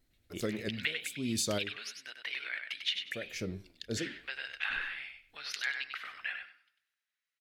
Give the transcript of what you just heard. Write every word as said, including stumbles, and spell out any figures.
the thing in Bexley side. It wasn't that they were teaching friction, is it? But that I was learning from them.